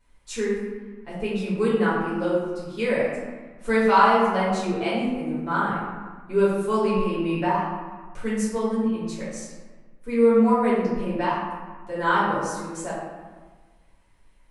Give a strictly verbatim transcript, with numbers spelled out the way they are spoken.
Truth, I think you would not be loath to hear it, for if I have lent you anything of mine, you have fully paid me back, principal and interest, for you are more ready to pay back than I was to accept.